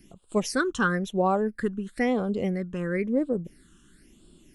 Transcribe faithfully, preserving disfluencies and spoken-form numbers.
For sometimes water could be found in a buried riverbed.